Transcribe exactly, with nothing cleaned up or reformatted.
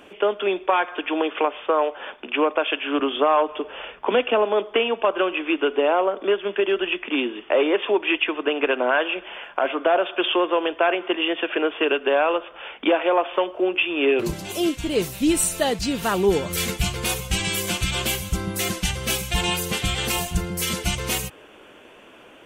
tanto o impacto de uma inflação, de uma taxa de juros alto, como é que ela mantém o padrão de vida dela, mesmo em período de crise. É esse o objetivo da engrenagem, ajudar as pessoas a aumentar a inteligência financeira delas e a relação com o dinheiro. Entrevista de valor.